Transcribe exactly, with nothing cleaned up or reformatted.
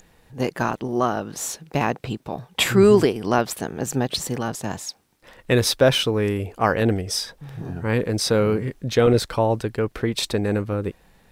that God loves bad people, truly mm-hmm. loves them as much as he loves us. And especially our enemies, mm-hmm. right? And so Jonah's called to go preach to Nineveh, the